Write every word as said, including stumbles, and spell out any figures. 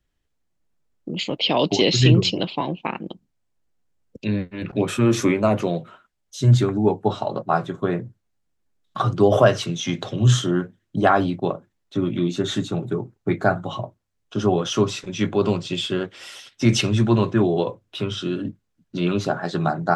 怎么说调节我是那种，心情的方法呢？嗯，我是属于那种心情如果不好的话，就会很多坏情绪同时压抑过，就有一些事情我就会干不好。就是我受情绪波动，其实这个情绪波动对我平时影响还是蛮大